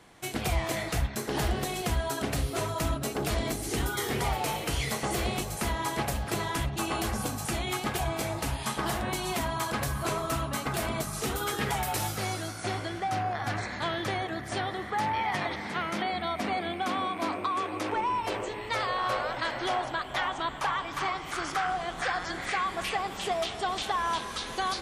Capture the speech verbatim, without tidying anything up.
Don't stop, come